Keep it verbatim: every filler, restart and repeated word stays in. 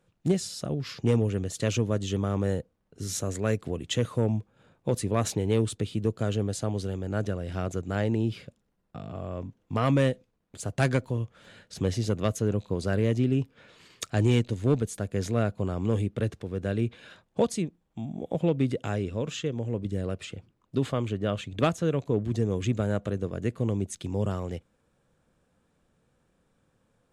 Dnes sa už nemôžeme sťažovať, že máme sa zlé kvôli Čechom, hoci vlastne neúspechy dokážeme samozrejme naďalej hádzať na iných. A máme sa tak, ako sme si za dvadsať rokov zariadili a nie je to vôbec také zlé, ako nám mnohí predpovedali, hoci mohlo byť aj horšie, mohlo byť aj lepšie. Dúfam, že ďalších dvadsať rokov budeme už iba napredovať ekonomicky, morálne.